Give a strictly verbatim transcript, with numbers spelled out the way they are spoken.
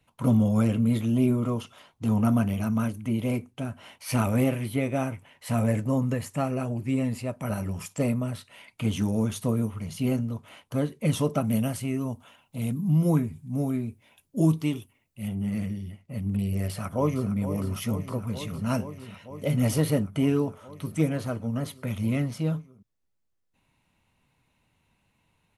promover mis libros de una manera más directa, saber llegar, saber dónde está la audiencia para los temas que yo estoy ofreciendo. Entonces, eso también ha sido eh, muy, muy útil en el- en mi desarrollo, en mi evolución profesional. En ese sentido, ¿tú tienes alguna experiencia?